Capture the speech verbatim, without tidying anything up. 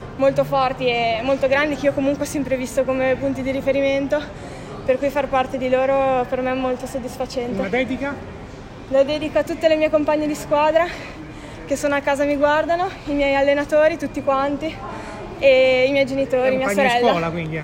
molto forti e molto grandi che io comunque ho sempre visto come punti di riferimento, per cui far parte di loro per me è molto soddisfacente. Una dedica? La dedico a tutte le mie compagne di squadra che sono a casa, mi guardano, i miei allenatori, tutti quanti, e i miei genitori, mia sorella. Di scuola, quindi?